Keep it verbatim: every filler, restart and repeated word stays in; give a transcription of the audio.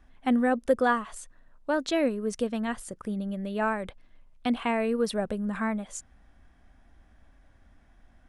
and rubbed the glass, while Jerry was giving us a cleaning in the yard, and Harry was rubbing the harness.